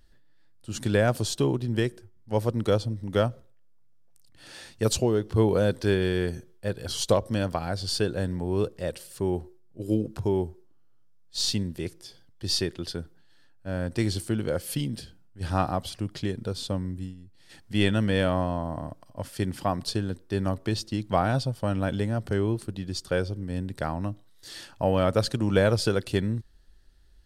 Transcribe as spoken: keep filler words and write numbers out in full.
Du skal lære at forstå din vægt, hvorfor den gør, som den gør. Jeg tror jo ikke på, at, øh, at, at stoppe med at veje sig selv er en måde at få ro på sin vægtbesættelse. Uh, det kan selvfølgelig være fint. Vi har absolut klienter, som vi, vi ender med at, at finde frem til, at det er nok bedst, de ikke vejer sig for en længere periode, fordi det stresser dem mere, end det gavner. Og uh, der skal du lære dig selv at kende.